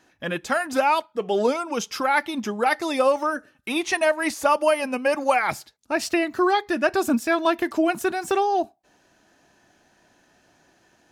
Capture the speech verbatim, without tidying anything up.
And it turns out the balloon was tracking directly over each and every subway in the Midwest. I stand corrected. That doesn't sound like a coincidence at all.